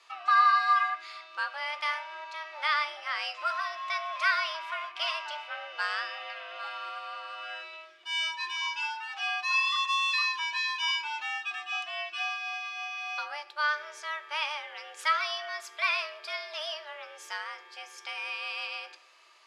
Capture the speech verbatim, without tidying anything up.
It was our parents I must blame to leave her in such a state.